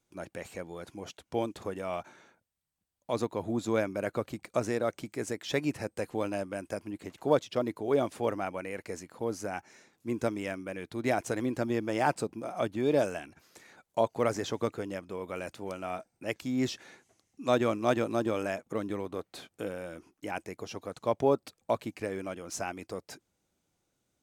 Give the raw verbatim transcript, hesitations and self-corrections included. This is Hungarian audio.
nagy pekhe volt most pont, hogy a, azok a húzó emberek, akik azért, akik ezek segíthettek volna ebben, tehát mondjuk egy Kovácsics Anikó olyan formában érkezik hozzá, mint amilyenben ő tud játszani, mint amilyenben játszott a Győr ellen, akkor azért sokkal könnyebb dolga lett volna neki is. Nagyon-nagyon-nagyon lerongyolódott ö, játékosokat kapott, akikre ő nagyon számított